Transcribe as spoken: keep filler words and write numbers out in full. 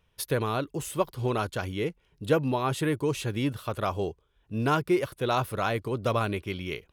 استعمال اس وقت ہونا چاہیے جب معاشرے کو شدید خطرہ ہو، نہ کہ اختلاف رائے کو دبانے کے لیے۔